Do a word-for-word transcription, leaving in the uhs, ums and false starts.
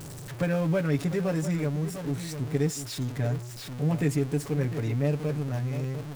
Pero bueno, ¿y qué te parece, digamos, uf, tú que eres chica? ¿Cómo te sientes con el primer personaje